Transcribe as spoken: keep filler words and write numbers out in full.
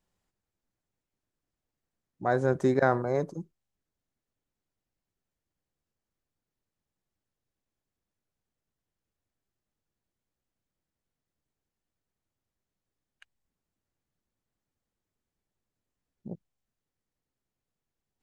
Mas antigamente,